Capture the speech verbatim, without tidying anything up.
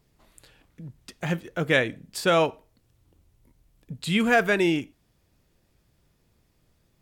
Have, okay, so do you have any